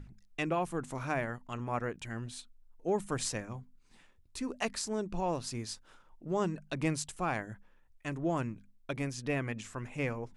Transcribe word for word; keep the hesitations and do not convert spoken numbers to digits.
and offered for hire on moderate terms, or for sale, two excellent policies, one against fire and one against damage from hail